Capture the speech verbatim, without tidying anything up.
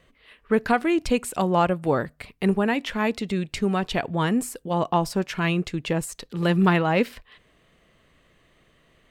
Recovery takes a lot of work, and when I try to do too much at once while also trying to just live my life,